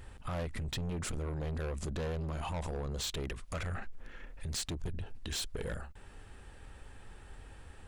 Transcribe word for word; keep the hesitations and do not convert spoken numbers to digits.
I continued for the remainder of the day in my hovel in a state of utter and stupid despair.